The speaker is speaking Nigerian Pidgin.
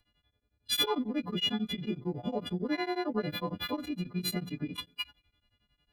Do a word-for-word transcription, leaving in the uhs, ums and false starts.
One liquid scientific will hot well, well for forty degrees centigrade.